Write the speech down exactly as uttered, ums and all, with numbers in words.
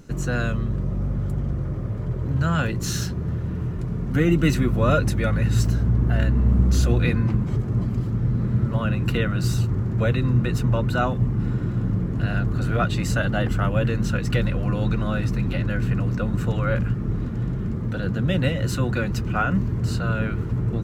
It's um no, it's really busy with work, to be honest, and sorting mine and Kira's wedding bits and bobs out, because uh, we've actually set a date for our wedding, so it's getting it all organised and getting everything all done for it. But at the minute it's all going to plan, so we'll